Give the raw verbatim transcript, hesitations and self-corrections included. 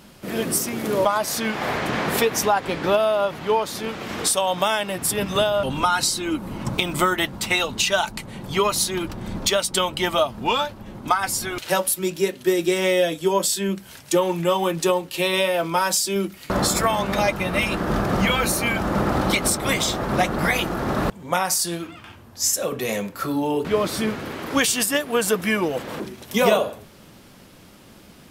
Good to see you. My suit fits like a glove. Your suit, saw mine that's in love. My suit, inverted tail chuck. Your suit, just don't give a what? My suit helps me get big air. Your suit, don't know and don't care. My suit, strong like an ape. Your suit, get squished like grape. My suit, so damn cool. Your suit, wishes it was a Buell. Yo. Yo.